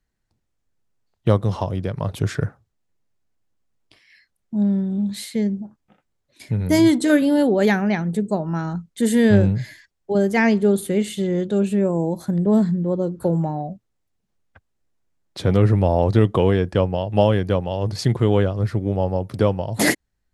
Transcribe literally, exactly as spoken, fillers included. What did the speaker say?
要更好一点嘛，就是，嗯，是的。但嗯是就是因为我养了两只狗嘛，就是嗯，我的家里就随时都是有很多很多的狗毛。全都是毛，就是狗也掉毛，猫也掉毛，幸亏我养的是无毛猫，不掉毛。